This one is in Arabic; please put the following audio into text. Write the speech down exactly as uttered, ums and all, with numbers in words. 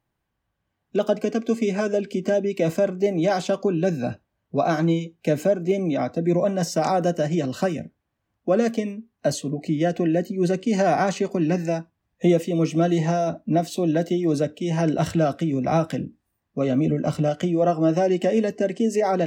لقد كتبت في هذا الكتاب كفرد يعشق اللذة، وأعني كفرد يعتبر أن السعادة هي الخير، ولكن السلوكيات التي يزكيها عاشق اللذة هي في مجملها نفس التي يزكيها الأخلاقي العاقل، ويميل الأخلاقي رغم ذلك إلى التركيز على